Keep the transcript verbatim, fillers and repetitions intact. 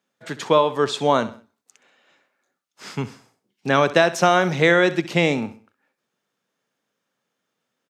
Chapter twelve, verse one. Now at that time, Herod the king